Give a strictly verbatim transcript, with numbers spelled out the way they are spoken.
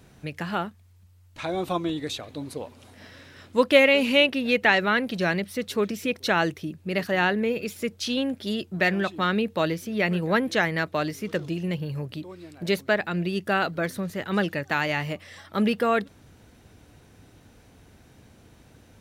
में कहा, वो कह रहे हैं कि ये ताइवान की जानिब से छोटी सी एक चाल थी। मेरे ख्याल में इससे चीन की बैनुल-अक़वामी पॉलिसी यानी वन चाइना पॉलिसी तब्दील नहीं होगी, जिस पर अमरीका बरसों से अमल करता आया है। अमरीका और